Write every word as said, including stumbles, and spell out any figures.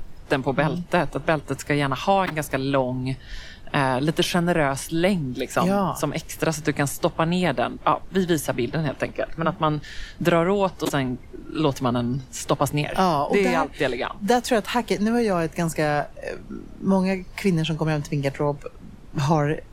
på bältet. Mm. Att bältet ska gärna ha en ganska lång, eh, lite generös längd liksom, ja. som extra så att du kan stoppa ner den. Ja, vi visar bilden helt enkelt. Men att man drar åt och sen låter man den stoppas ner. Ja, och det där, är alltid elegant. Där tror jag att hacket, nu har jag ett ganska, många kvinnor som kommer hem till min garderob har